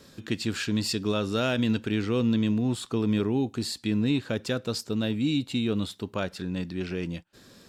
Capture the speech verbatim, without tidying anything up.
выкатившимися глазами, напряженными мускулами рук и спины хотят остановить ее наступательное движение.